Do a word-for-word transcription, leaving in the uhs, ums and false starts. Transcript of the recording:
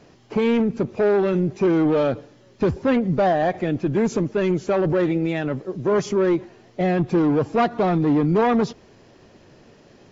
came to Poland to, uh, to think back and to do some things celebrating the anniversary and to reflect on the enormous